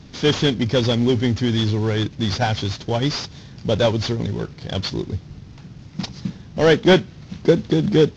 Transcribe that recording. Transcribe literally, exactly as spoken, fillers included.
efficient because I'm looping through these array, these hashes twice, but that would certainly work, absolutely. All right, good, good, good, good.